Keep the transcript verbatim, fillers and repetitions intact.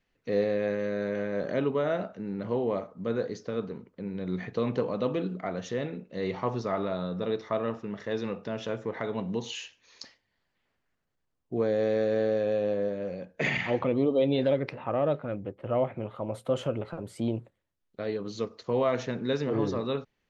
آه قالوا بقى ان هو بدأ يستخدم ان الحيطان تبقى دبل علشان آه، يحافظ على درجة حرارة في المخازن وبتاع مش عارف إيه، والحاجة ما تبصش. و هو كانوا بيقولوا بان درجة الحرارة كانت بتروح من خمستاشر ل خمسين. ايوه بالظبط، فهو عشان لازم يحافظ على كل درجة